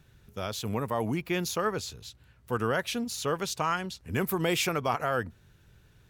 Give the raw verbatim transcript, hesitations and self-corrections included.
with us in one of our weekend services. For directions, service times, and information about our